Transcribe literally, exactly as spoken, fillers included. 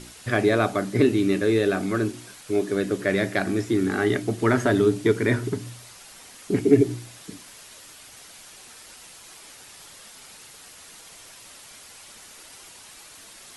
dejaría la parte del dinero y del amor, como que me tocaría quedarme sin nada, ya con pura salud, yo creo.